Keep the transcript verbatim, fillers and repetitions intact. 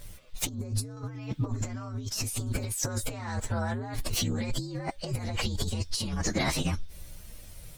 Fin da giovane Bogdanovich si interessò al teatro, all'arte figurativa ed alla critica cinematografica.